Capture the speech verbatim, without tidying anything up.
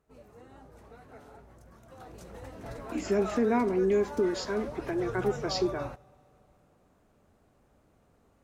Izan zela baino ez du esan eta negarrez hasi da.